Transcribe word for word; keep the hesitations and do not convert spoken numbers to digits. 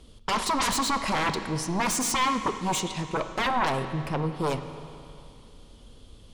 After Rattled occurred, it was necessary that you should have your own way in coming here.